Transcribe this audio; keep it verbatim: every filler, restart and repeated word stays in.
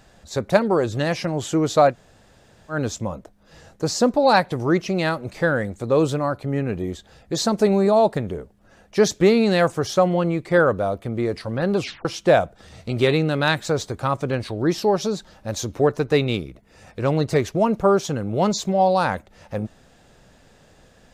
September is National Suicide Awareness Month. The simple act of reaching out and caring for those in our communities is something we all can do. Just being there for someone you care about can be a tremendous first step in getting them access to confidential resources and support that they need. It only takes one person and one small act, and